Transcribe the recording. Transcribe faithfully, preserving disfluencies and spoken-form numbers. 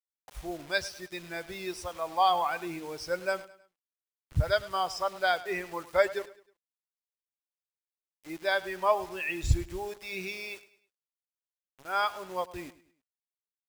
مسجد النبي صلى الله عليه وسلم، فلما صلى بهم الفجر إذا بموضع سجوده ماء وطين،